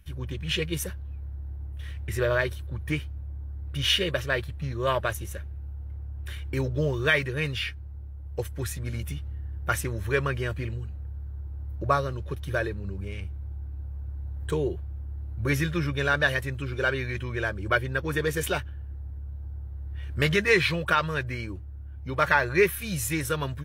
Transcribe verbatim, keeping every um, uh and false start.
qui coûte plus cher que ça. Et c'est pas qui coûte plus cher, c'est pas qui plus rare passer ça. Et vous avez un wide range of possibility parce que vous vraiment gagnez un peu le monde. Vous ne rendre compte qui va les monde gagner. Tout. Brésil toujours gagne l'armée, Argentine toujours gagne l'armée, toujours gagne l'armée. Vous ne venez pas cause de c'est là. Mais il y a des gens qui ont demandé, vous ne pouvez pas refuser ça pour